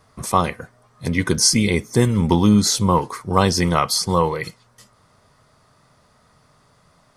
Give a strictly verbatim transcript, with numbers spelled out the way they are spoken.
fire, and you could see a thin blue smoke rising up slowly.